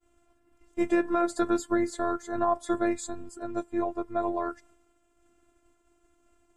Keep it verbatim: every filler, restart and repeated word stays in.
He did most of his research and observations in the field of metallurgy.